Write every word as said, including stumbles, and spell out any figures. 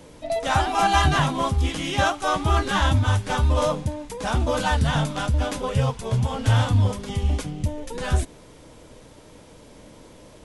Tambola na mokili yoko mona makambo. Tambola na makambo yoko mona mokili.